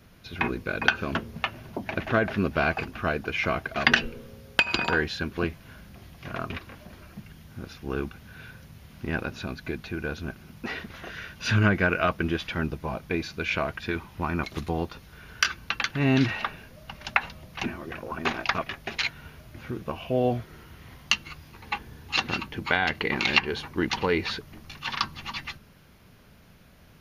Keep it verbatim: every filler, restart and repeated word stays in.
This is really bad to film. I pried from the back and pried the shock up very simply. Um, this lube. Yeah, that sounds good too, doesn't it? So now I got it up and just turned the base of the shock to line up the bolt. And now we're going to line that up through the hole, front to back, and then just replace